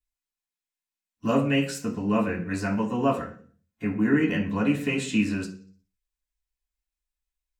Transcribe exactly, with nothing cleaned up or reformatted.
Love makes the beloved resemble the lover. A wearied and bloody-faced Jesus